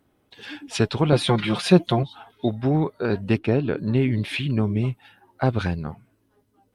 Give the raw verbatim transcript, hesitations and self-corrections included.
Cette relation dure sept ans, au bout desquels naît une fille nommée Abraine.